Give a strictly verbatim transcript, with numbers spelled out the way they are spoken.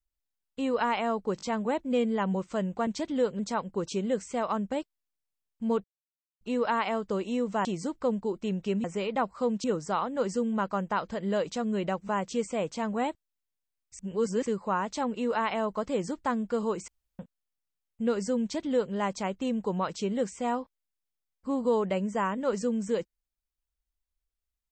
u rờ lờ của trang web nên là một phần quan chất lượng trọng của chiến lược seo on page. một. u rờ lờ tối ưu và chỉ giúp công cụ tìm kiếm dễ đọc không chỉ hiểu rõ nội dung mà còn tạo thuận lợi cho người đọc và chia sẻ trang web. Từ khóa trong u rờ lờ có thể giúp tăng cơ hội. Nội dung chất lượng là trái tim của mọi chiến lược seo. Google đánh giá nội dung dựa